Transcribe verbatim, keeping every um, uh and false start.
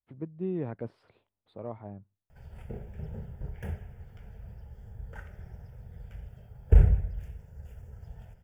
البيت دي هكسل بصراحة يعني.